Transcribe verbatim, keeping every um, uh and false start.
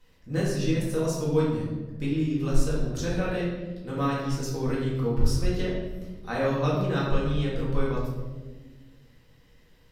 Dnes žije zcela svobodně, bydlí v lese u přehrady, nomádí se svou rodinkou po světě a jeho hlavní náplní je propojovat